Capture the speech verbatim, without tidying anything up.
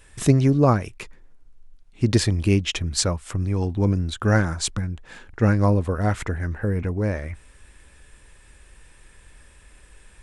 thing you like." He disengaged himself from the old woman's grasp and, drawing Oliver after him, hurried away.